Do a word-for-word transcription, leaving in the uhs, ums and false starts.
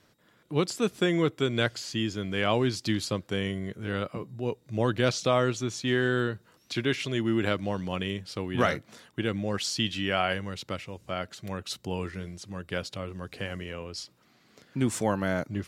What's the thing with the next season? They always do something. There are what, more guest stars this year. Traditionally, we would have more money, so we'd, right. have, we'd have more C G I, more special effects, more explosions, more guest stars, more cameos. New format. New,